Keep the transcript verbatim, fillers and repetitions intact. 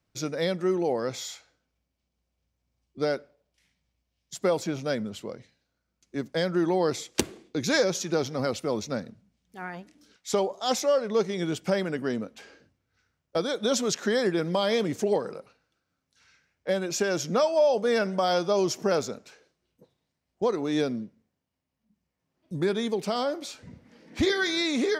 and Andrew Loris that spells his name this way. If Andrew Loris exists, he doesn't know how to spell his name. All right. So I started looking at this payment agreement. Now, th this was created in Miami, Florida. And it says, know all men by those present. What are we in medieval times? Hear ye, hear